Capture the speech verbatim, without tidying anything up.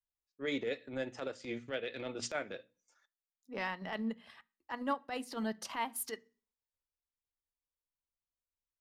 read it and then tell us you've read it and understand it. Yeah, and and, and not based on a test.